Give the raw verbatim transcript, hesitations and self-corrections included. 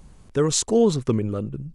There are scores of them in London.